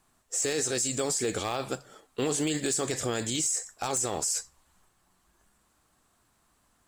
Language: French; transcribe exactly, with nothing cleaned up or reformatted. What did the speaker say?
seize résidence Les Graves, onze mille deux cent quatre-vingt-dix Arzens